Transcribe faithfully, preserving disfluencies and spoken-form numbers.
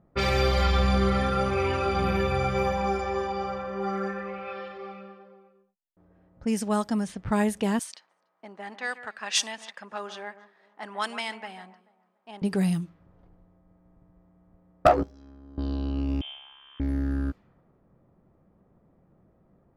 Please welcome a surprise guest, inventor, percussionist, composer, and one-man band, Andy Graham.